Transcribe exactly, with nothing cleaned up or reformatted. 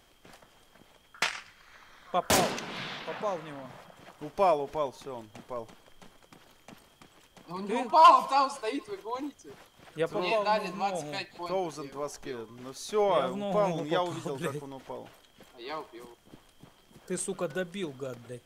Попал. Попал в него. Упал, упал, все, он упал. Он не упал, там стоит, вы гоните. Я попал. Мне дали двадцать пять поинтов. двадцать пять. Ну все, упал, я увидел, как он упал. А я убил. Ты, сука, добил, гад, блядь.